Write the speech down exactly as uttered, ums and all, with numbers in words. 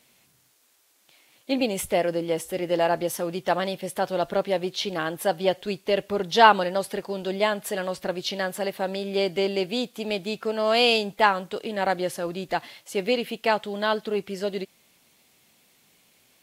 Il Ministero degli Esteri dell'Arabia Saudita ha manifestato la propria vicinanza via Twitter. Porgiamo le nostre condoglianze e la nostra vicinanza alle famiglie delle vittime, dicono, e intanto in Arabia Saudita si è verificato un altro episodio di